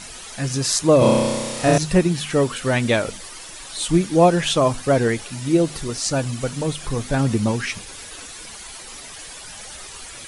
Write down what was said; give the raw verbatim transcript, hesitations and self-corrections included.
As the slow, hesitating strokes rang out, Sweetwater saw Frederick yield to a sudden but most profound emotion.